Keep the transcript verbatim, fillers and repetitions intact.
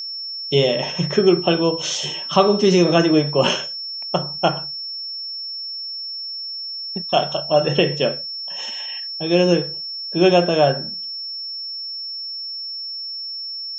예, 그걸 팔고 한국 주식을 가지고 있고 다, 다, 다 내렸죠. 아, 그래서 그걸 갖다가